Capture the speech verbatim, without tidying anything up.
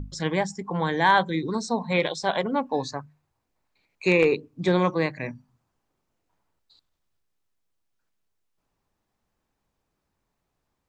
se le veía así como al lado y unas ojeras, o sea, era una cosa que yo no me lo podía creer.